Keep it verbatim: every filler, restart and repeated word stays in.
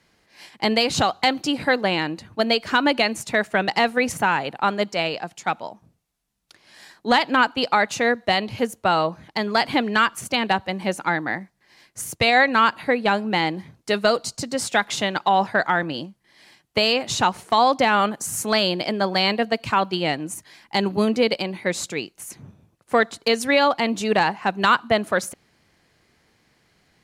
And they shall empty her land when they come against her from every side on the day of trouble. Let not the archer bend his bow, and let him not stand up in his armor. Spare not her young men, devote to destruction all her army. They shall fall down slain in the land of the Chaldeans, and wounded in her streets. For Israel and Judah have not been forsaken